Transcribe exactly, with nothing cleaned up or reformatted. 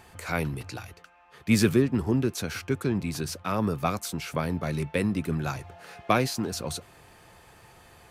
Kein Mitleid. Diese wilden Hunde zerstückeln dieses arme Warzenschwein bei lebendigem Leib, beißen es aus